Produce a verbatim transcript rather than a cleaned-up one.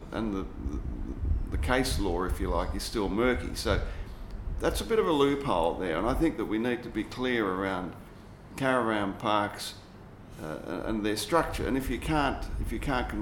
and the, the, the case law, if you like, is still murky. So that's a bit of a loophole there, and I think that we need to be clear around caravan parks uh, and their structure. And if you can't, if you can't